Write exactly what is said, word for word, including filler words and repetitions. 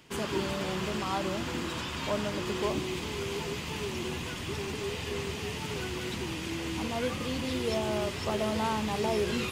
அப்படின்னு வந்து மாறும் ஒன்று ஒன்றுத்துக்கும். அது மாதிரி த்ரீ டி படம்லாம் நல்லா இருந்துச்சு.